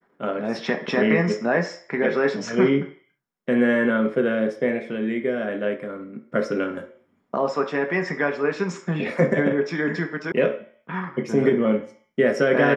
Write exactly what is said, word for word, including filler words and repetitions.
Uh, Nice cha champions. Nice. Yep, Congratulations. Madrid. And then um, for the Spanish La Liga, I like um, Barcelona. Also champions. Congratulations. You're, you're two, you're two for two. Yep, like some good ones. Yeah, so I got